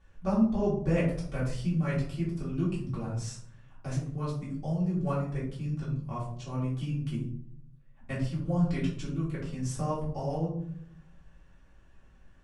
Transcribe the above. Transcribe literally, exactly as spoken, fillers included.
Bumpo begged that he might keep the looking-glass, as it was the only one in the kingdom of Jolliginki, and he wanted to look at himself all